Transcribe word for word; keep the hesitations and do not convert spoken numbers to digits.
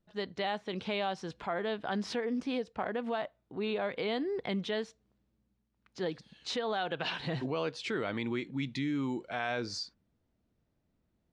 that death and chaos is part of uncertainty, is part of what we are in, and just like chill out about it. Well, it's true. I mean, we, we do, as